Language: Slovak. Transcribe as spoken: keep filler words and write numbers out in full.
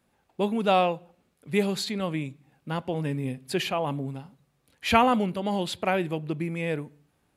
Boh mu dal v jeho synovi naplnenie cez Šalamúna. Šalamún to mohol spraviť v období mieru.